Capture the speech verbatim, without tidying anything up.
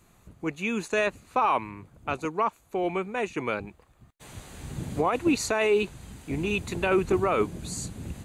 would use their thumb as a rough form of measurement. Why do we say you need to know the ropes?